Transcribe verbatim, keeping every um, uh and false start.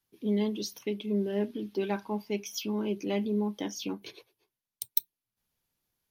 Une industrie du meuble, de la confection et de l'alimentation.